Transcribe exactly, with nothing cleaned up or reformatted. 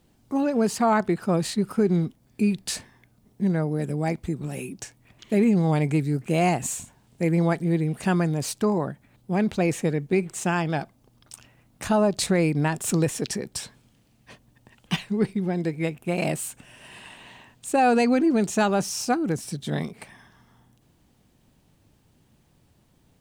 Well, it was hard because you couldn't eat, you know, where the white people ate. They didn't want to give you gas. They didn't want you to even come in the store. One place had a big sign up, color trade not solicited. We wanted to get gas. So they wouldn't even sell us sodas to drink.